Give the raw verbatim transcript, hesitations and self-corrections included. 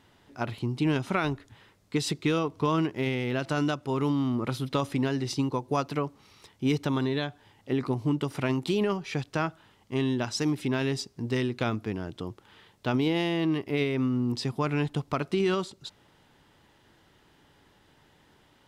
argentino de Frank, que se quedó con eh, la tanda por un resultado final de cinco a cuatro, y de esta manera el conjunto franquino ya está en las semifinales del campeonato. También eh, se jugaron estos partidos.